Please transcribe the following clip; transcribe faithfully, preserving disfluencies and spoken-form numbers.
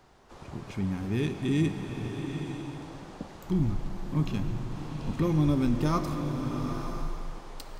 Je vais y arriver et... Boum. Ok. Donc là on en a vingt-quatre.